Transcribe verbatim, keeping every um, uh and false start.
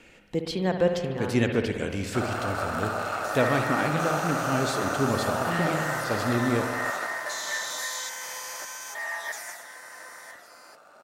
Bettina Böttinger. Bettina Böttinger, die ich wirklich toll fand. Ne? Da war ich mal eingeladen im Kreis und Thomas war auch da, saß neben mir.